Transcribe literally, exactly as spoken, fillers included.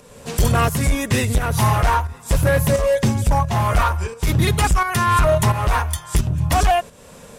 Una see the yashara, say say for ora, it did the ora, ora.